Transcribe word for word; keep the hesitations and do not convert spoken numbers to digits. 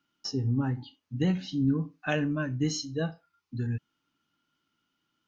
C'est Mike Delfino, Alma décida de le